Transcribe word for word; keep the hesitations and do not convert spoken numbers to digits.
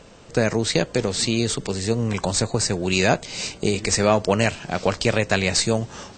de Rusia, pero sí su posición en el Consejo de Seguridad, eh, que se va a oponer a cualquier retaliación